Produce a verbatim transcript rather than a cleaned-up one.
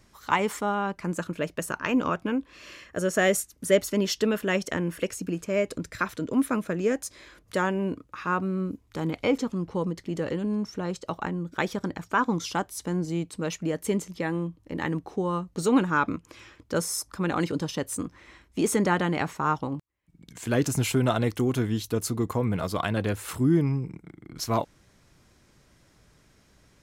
reifer, kann Sachen vielleicht besser einordnen. Also das heißt, selbst wenn die Stimme vielleicht an Flexibilität und Kraft und Umfang verliert, dann haben deine älteren ChormitgliederInnen vielleicht auch einen reicheren Erfahrungsschatz, wenn sie zum Beispiel jahrzehntelang in einem Chor gesungen haben. Das kann man ja auch nicht unterschätzen. Wie ist denn da deine Erfahrung? Vielleicht ist eine schöne Anekdote, wie ich dazu gekommen bin. Also einer der frühen, es war